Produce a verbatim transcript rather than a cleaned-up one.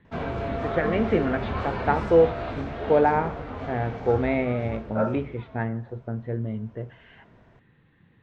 Specialmente in una città stato piccola, eh, come, come Liechtenstein sostanzialmente.